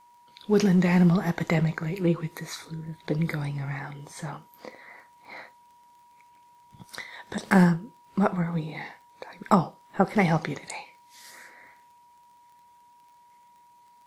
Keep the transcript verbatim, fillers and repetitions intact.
woodland animal epidemic lately with this flu that's been going around, so. But, um, what were we uh, talking about? Oh, how can I help you today?